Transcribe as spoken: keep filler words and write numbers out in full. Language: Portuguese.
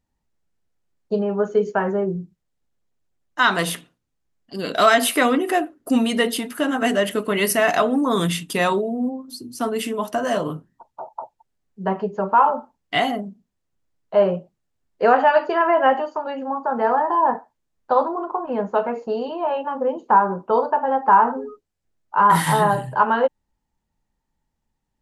que nem vocês fazem aí. Ah, mas eu acho que a única comida típica, na verdade, que eu conheço é, é um lanche, que é o sanduíche de mortadela. Daqui de São Paulo? É. É. Eu achava que, na verdade, o sanduíche de mortadela era. Todo mundo comia, só que aqui é inacreditável. Todo café da tarde, a, a, a maioria